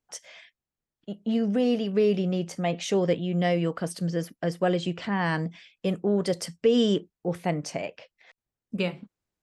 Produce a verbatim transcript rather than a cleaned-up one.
you really, really need to make sure that you know your customers as, as well as you can in order to be authentic. Yeah.